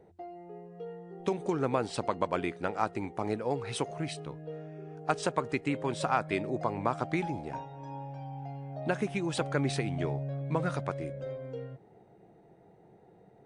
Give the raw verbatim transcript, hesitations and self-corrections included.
Tungkol naman sa pagbabalik ng ating Panginoong Hesukristo at sa pagtitipon sa atin upang makapiling niya, nakikiusap kami sa inyo, mga kapatid.